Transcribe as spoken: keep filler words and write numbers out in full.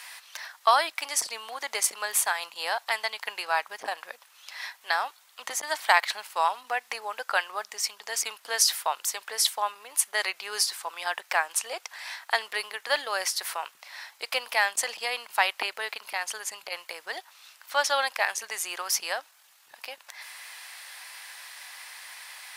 Or you can just remove the decimal sign here and then you can divide with one hundred. Now this is a fractional form, but they want to convert this into the simplest form. Simplest form means the reduced form. You have to cancel it and bring it to the lowest form. You can cancel here in five table, you can cancel this in ten table. First I want to cancel the zeros here. Okay.